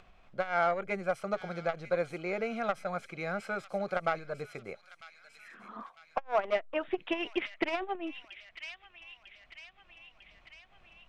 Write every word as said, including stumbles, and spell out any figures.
da Organização da Comunidade Brasileira em relação às crianças com o trabalho da A B C D? Olha, eu fiquei extremamente, extremamente, extremamente, extremamente